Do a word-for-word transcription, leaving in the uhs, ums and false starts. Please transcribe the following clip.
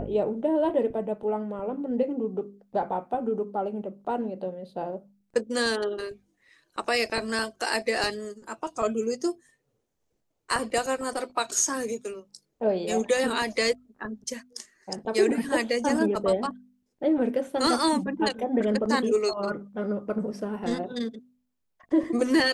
ya udahlah daripada pulang malam mending duduk, nggak apa-apa duduk paling depan gitu misal. Benar. Apa ya, karena keadaan apa kalau dulu itu ada karena terpaksa gitu loh. Oh iya. Ya udah yang ada aja. Ya, ya udah yang ada aja nggak gitu apa-apa. Ya. Tapi berkesan uh -uh, kan dengan penuh effort, penuh, penuh usaha. Mm -mm. Benar.